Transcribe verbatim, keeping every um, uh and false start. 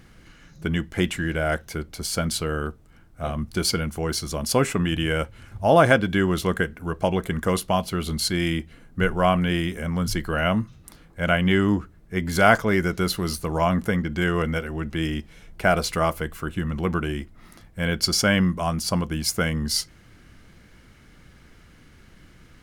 the new Patriot Act to, to censor um, dissident voices on social media. All I had to do was look at Republican co-sponsors and see Mitt Romney and Lindsey Graham, and I knew exactly that this was the wrong thing to do and that it would be catastrophic for human liberty. And it's the same on some of these things.